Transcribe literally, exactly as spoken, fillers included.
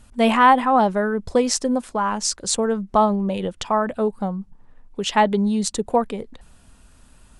They had, however, replaced in the flask a sort of bung made of tarred oakum, which had been used to cork it.